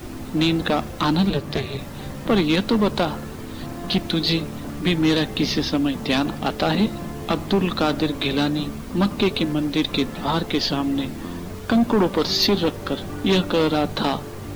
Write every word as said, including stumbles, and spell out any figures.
नींद का आनंद लेते हैं। पर यह तो बता कि तुझे भी मेरा किसी समय ध्यान आता है? अब्दुल कादिर गिलानी मक्के के मंदिर के द्वार के सामने कंकड़ों पर सिर रखकर यह कह रहा था